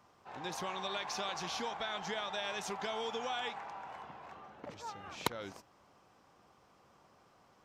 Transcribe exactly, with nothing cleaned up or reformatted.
And this one on the leg side, it's a short boundary out there. This will go all the way. Just shows.